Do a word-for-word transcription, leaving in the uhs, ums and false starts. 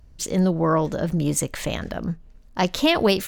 in the world of music fandom. I can't wait